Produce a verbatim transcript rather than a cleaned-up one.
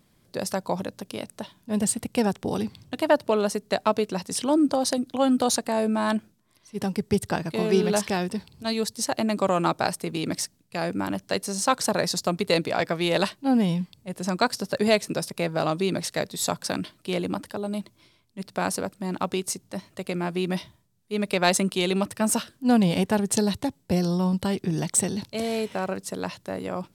sitä kohdettakin. Että. No entäs sitten kevätpuoli? No kevätpuolella sitten apit lähtisi Lontoossa käymään. Siitä onkin pitkä aika, kun on viimeksi käyty. No justissa ennen koronaa päästiin viimeksi käymään. Että itse asiassa Saksan reissusta on pitempi aika vielä. No niin. Että se on kaksituhattayhdeksäntoista keväällä on viimeksi käyty Saksan kielimatkalla, niin nyt pääsevät meidän apit sitten tekemään viime, viime keväisen kielimatkansa. No niin, ei tarvitse lähteä Pelloon tai Ylläkselle. Ei tarvitse lähteä, joo.